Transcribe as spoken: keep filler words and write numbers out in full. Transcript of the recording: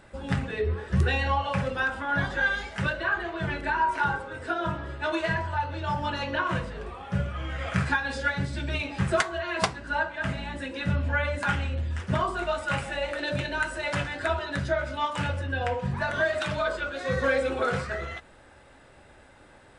Laying all over my furniture. But now that we're in God's house, we come and we act like we don't want to acknowledge Him. Kind of strange to me. So I'm going to ask you to clap your hands and give Him praise. I mean, most of us are saved, and if you're not saved, you've been coming to church long enough to know that praise and worship is what praise and worship.